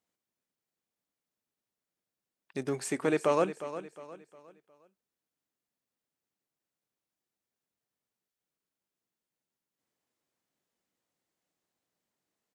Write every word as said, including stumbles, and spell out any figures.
Et donc, c'est quoi les paroles?